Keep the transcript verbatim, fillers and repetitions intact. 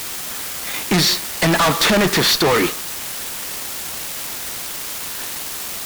is an alternative story.